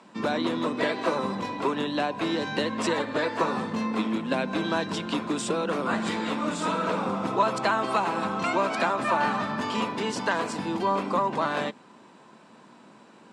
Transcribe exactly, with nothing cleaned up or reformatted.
Báyé mo kẹ́kọ̀ọ́, orin làbí ẹ̀tẹ́ tí ẹgbẹ́ kan, ìlú làbí májíkì kò sọ̀rọ̀. What can far, what can far, keep distance if you wan come wine.